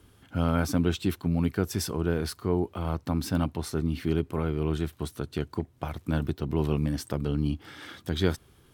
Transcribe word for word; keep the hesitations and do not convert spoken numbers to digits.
Já jsem byl ještě v komunikaci s ODSkou a tam se na poslední chvíli projevilo, že v podstatě jako partner by to bylo velmi nestabilní. Takže